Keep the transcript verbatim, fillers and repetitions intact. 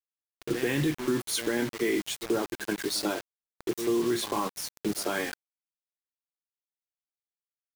The bandit groups rampage throughout the countryside, with little response from Siam.